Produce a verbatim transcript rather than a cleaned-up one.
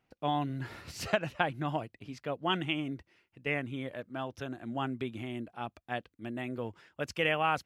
on Saturday night. He's got one hand down here at Melton and one big hand up at Menangle. Let's get our last